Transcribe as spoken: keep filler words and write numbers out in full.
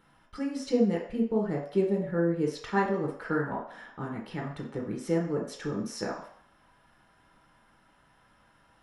pleased him that people had given her his title of colonel on account of the resemblance to himself.